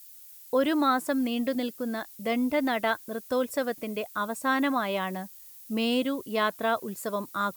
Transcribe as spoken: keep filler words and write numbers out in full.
ഒരു മാസം നീണ്ടുനിൽക്കുന്ന ദണ്ഡനട നൃത്തോത്സവത്തിന്റെ അവസാനമായാണ് മേരു യാത്രാ ഉത്സവം ആഘോഷിക്കുന്നത്.